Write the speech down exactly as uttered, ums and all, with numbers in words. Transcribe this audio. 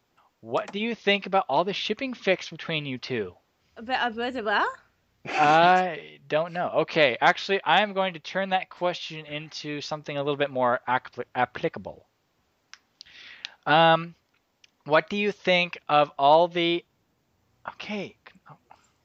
What do you think about all the shipping fics between you two? I don't know. Okay, actually, I'm going to turn that question into something a little bit more apl applicable. Um, what do you think of all the... Okay,